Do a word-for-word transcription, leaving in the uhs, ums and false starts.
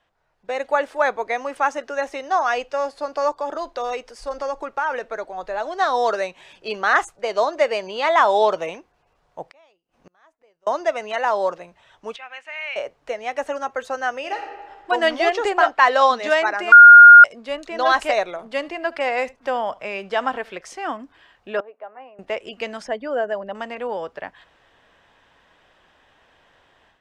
ver cuál fue, porque es muy fácil tú decir, no, ahí todos son todos corruptos, ahí son todos culpables, pero cuando te dan una orden, y más de dónde venía la orden, ok, más de dónde venía la orden, muchas veces tenía que ser una persona, mira, bueno, con yo muchos entiendo, pantalones yo para enti no, yo entiendo no que, hacerlo. Yo entiendo que esto eh, llama reflexión, lógicamente, y que nos ayuda de una manera u otra.